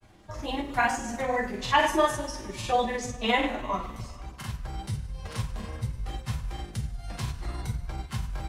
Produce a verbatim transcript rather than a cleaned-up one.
Clean press is going to work your chest muscles, your shoulders, and your arms.